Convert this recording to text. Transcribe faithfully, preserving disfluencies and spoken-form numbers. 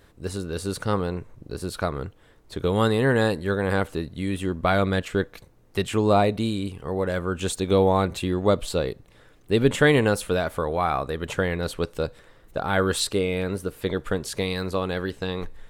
this is this is coming. This is coming. To go on the internet, you're going to have to use your biometric digital I D or whatever just to go on to your website. They've been training us for that for a while. They've been training us with the, the iris scans, the fingerprint scans on everything.